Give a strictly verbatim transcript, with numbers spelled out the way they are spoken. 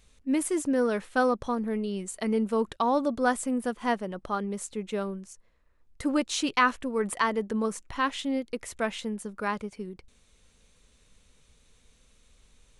Missus Miller fell upon her knees and invoked all the blessings of heaven upon Mister Jones, to which she afterwards added the most passionate expressions of gratitude.